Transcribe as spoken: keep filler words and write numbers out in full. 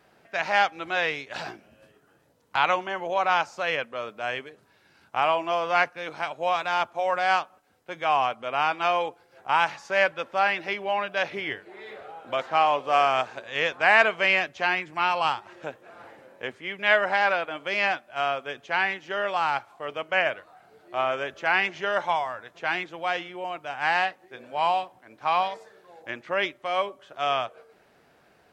That happened to me. I don't remember what I said, Brother David. I don't know exactly how, what I poured out to God, but I know I said the thing He wanted to hear, because uh, it, that event changed my life. If you've never had an event uh, that changed your life for the better, uh, that changed your heart, it changed the way you wanted to act and walk and talk and treat folks, uh,